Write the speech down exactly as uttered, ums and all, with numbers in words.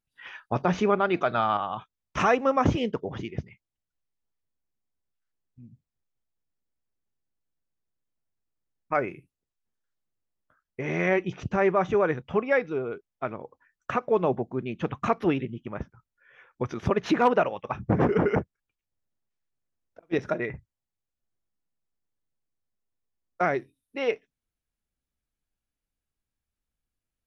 私は何かな、タイムマシーンとか欲しいですね。うん。はい。えー、行きたい場所はですね、とりあえず、あの、過去の僕にちょっと喝を入れに行きました。もうちょっとそれ違うだろうとか。ダメですかね。はい。で、